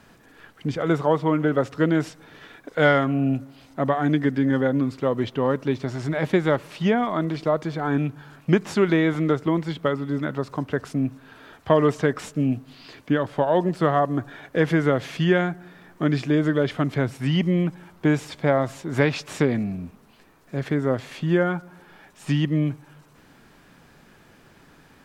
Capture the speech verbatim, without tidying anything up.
Ich nicht alles rausholen will, was drin ist, ähm, aber einige Dinge werden uns, glaube ich, deutlich. Das ist in Epheser vier und ich lade dich ein, mitzulesen. Das lohnt sich bei so diesen etwas komplexen Paulus-Texten, die auch vor Augen zu haben. Epheser vier und ich lese gleich von Vers sieben bis Vers sechzehn. Epheser vier, sieben